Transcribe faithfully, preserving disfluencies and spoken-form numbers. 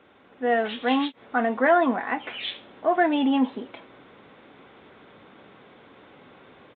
the ring on a grilling rack over medium heat.